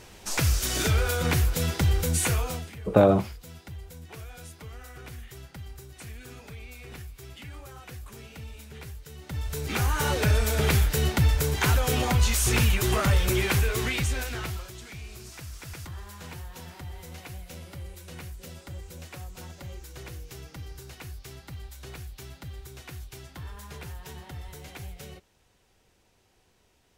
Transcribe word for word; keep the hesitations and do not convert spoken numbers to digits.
Portada.